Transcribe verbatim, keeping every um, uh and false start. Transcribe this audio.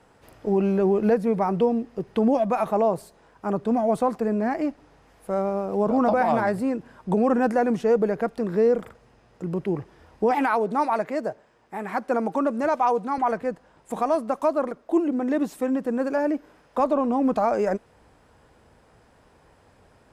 ولازم يبقى عندهم الطموح بقى. خلاص انا الطموح وصلت للنهائي، فورونا بقى احنا عايزين. جمهور النادي الاهلي مش هيقبل يا كابتن غير البطوله، واحنا عودناهم على كده. احنا حتى لما كنا بنلعب عودناهم على كده، فخلاص ده قدر كل من لبس فنة النادي الاهلي، قدروا ان هم متع... يعني